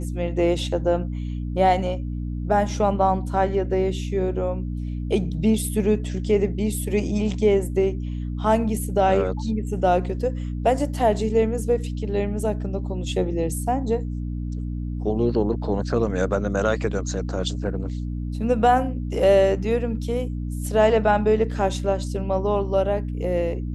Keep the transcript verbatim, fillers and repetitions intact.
İzmir'de yaşadım. Yani ben şu anda Antalya'da yaşıyorum. E, bir sürü Türkiye'de bir sürü il gezdik. Hangisi daha iyi, Evet. hangisi daha kötü? Bence tercihlerimiz ve fikirlerimiz hakkında konuşabiliriz. Sence? Olur olur konuşalım ya. Ben de merak ediyorum senin tercihlerini. Şimdi ben e, diyorum ki sırayla ben böyle karşılaştırmalı olarak e,